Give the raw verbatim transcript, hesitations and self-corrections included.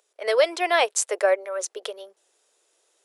In the winter nights, the gardener was beginning,